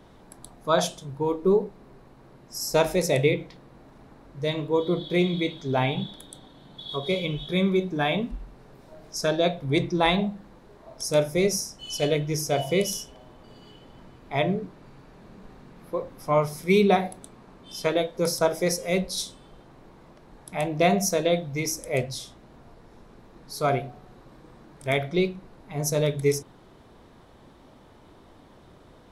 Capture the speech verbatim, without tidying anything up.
First go to surface edit, then go to trim with line. Okay, in trim with line, select with line surface, select this surface, and for, for free line select the surface edge and then select this edge. Sorry, right click and select this.